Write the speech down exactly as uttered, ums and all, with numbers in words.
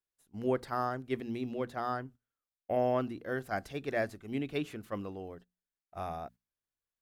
more time, giving me more time on the earth. I take it as a communication from the Lord. Uh,